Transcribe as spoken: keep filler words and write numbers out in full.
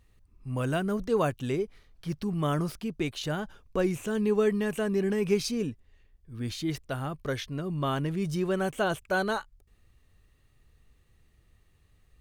मला नव्हते वाटले की तू माणुसकीपेक्षा पैसा निवडण्याचा निर्णय घेशील, विशेषतः प्रश्न मानवी जीवनाचा असताना.